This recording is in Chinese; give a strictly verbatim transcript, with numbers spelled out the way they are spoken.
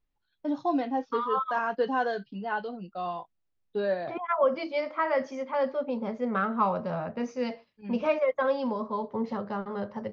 但是后面他其实大家对他的评价都很高。对。对啊，我就觉得他的其实他的作品还是蛮好的，但是你嗯看一下张艺谋和冯小刚的他的